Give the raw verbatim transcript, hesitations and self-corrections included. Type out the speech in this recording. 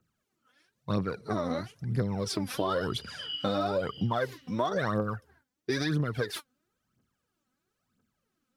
Love it. Uh, going with some Flyers. Uh, my, mine are, these are my picks